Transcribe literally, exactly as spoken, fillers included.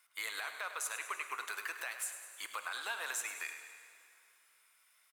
என் லேப்டாப்பை சரி பண்ணி கொடுத்ததுக்கு தேங்க்ஸ். இப்ப நல்லா வேலை செய்யுது.